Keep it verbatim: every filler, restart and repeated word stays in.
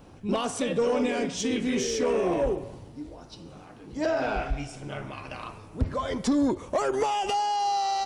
Macedonian T V show! You watching that? Yeah! Armada! We're going to Armada!